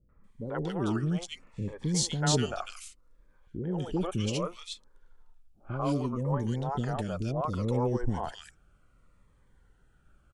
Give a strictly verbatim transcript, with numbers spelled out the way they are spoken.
That was reading, and it didn't sound enough. The only question was how we were going to knock out that block of doorway pine.